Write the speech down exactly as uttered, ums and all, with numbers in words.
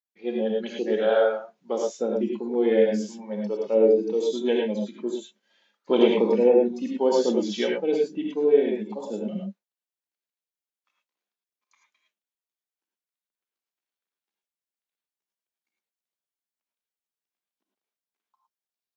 genera- me genera bastante incomodidad en este momento a través de todos sus diagnósticos, podría encontrar algún tipo de solución para ese tipo de, de cosas, ¿no?